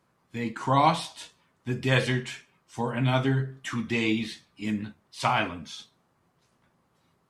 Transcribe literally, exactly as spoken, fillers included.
They crossed the desert for another two days in silence.